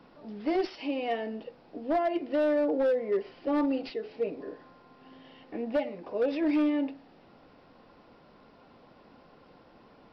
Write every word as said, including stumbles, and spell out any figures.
this hand right there where your thumb meets your finger. And then close your hand.